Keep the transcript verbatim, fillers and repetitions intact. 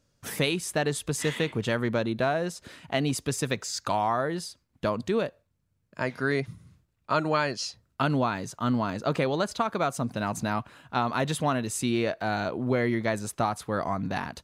face that is specific, which everybody does, any specific scars, don't do it. I agree. Unwise. Unwise, unwise. Okay, well, let's talk about something else now. Um, I just wanted to see uh, where your guys' thoughts were on that.